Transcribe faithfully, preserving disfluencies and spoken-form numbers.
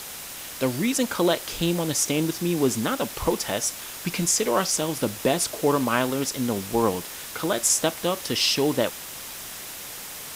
The reason Colette came on the stand with me was not a protest. We consider ourselves the best quarter milers in the world. Colette stepped up to show that